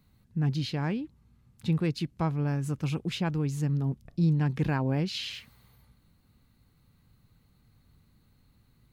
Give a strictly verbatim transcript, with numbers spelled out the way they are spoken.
na dzisiaj. Dziękuję Ci, Pawle, za to, że usiadłeś ze mną i nagrałeś.